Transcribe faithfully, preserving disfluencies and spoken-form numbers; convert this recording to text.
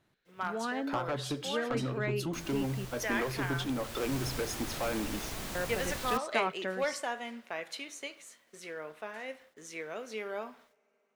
Karadzic kann ihre Zustimmung, als Milosevic ihn auf Drängen des Westens fallen ließ. Give us a call at eight four seven, five two six, zero five zero zero.